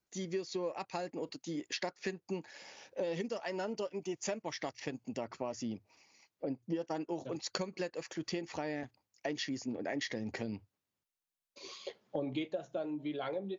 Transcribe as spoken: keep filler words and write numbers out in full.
die wir so abhalten oder die stattfinden, äh, hintereinander im Dezember stattfinden da quasi. Und wir dann auch ja. uns komplett auf glutenfrei einschießen und einstellen können. Und geht das dann wie lange